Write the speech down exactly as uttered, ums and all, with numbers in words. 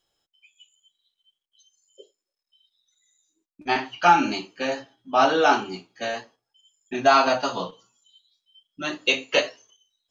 මැක්කන් එක්ක බල්ලන් එක්ක නිදාගතහොත් එක